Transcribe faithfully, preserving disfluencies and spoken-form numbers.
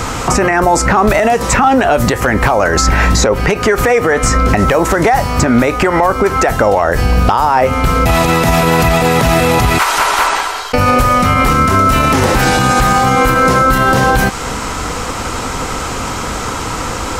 Enamels come in a ton of different colors, so pick your favorites and don't forget to make your mark with DecoArt. Bye!